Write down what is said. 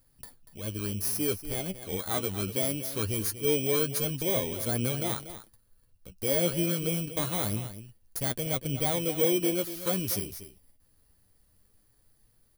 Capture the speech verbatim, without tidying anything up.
Whether in sheer panic or out of revenge for his ill words and blows, I know not. But there he remained behind, tapping up and down the road in a frenzy.